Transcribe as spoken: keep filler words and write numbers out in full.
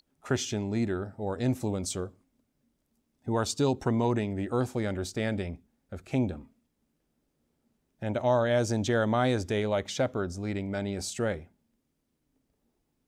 Christian leader or influencer who are still promoting the earthly understanding of kingdom and are, as in Jeremiah's day, like shepherds leading many astray.